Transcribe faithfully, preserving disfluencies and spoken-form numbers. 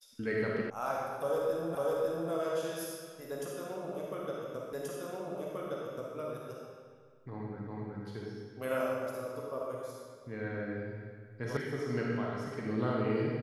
El de Capitán. Ah, todavía tengo una, todavía tengo una V H S. Y de hecho tengo un muñeco del Capitán, de hecho tengo un muñeco del Capitán Planeta. No, hombre, no manches. Mira, está en tu Papex. Ya, ya. Esa esta se me parece que no la vi.